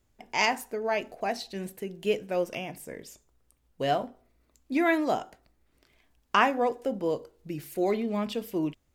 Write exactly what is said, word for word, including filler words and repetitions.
Ask the right questions to get those answers. Well, you're in luck. I wrote the book Before You Launch a Food